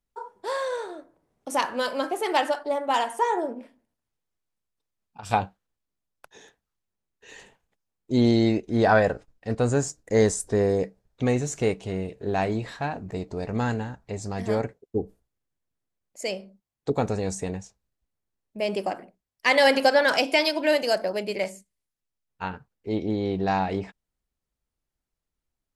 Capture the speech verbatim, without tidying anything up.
O sea, no, no es que se embarazó, la embarazaron. Ajá. Y, y a ver, entonces, este, me dices que, que la hija de tu hermana es Ajá, mayor que tú. sí, ¿Tú cuántos años tienes? veinticuatro. Ah, no, veinticuatro no, este año cumple veinticuatro, veintitrés. Ah, y, y la hija.